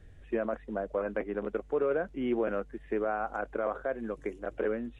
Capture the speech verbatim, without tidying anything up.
velocidad máxima de cuarenta kilómetros por hora, y bueno, se va a trabajar en lo que es la prevención